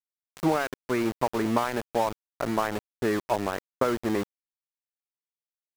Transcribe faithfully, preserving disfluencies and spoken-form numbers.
somewhere between probably minus one and minus two on my exposure meter.